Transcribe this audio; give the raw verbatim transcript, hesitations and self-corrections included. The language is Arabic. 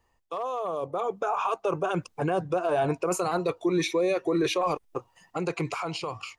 اه بقعد بقى احضر بقى امتحانات بقى، يعني انت مثلا عندك كل شويه كل شهر عندك امتحان شهر،